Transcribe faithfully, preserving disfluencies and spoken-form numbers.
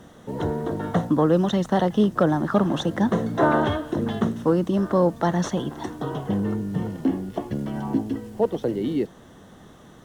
Volvemos a estar aquí con la mejor música. Fue tiempo para Seid. Fotos al lleir.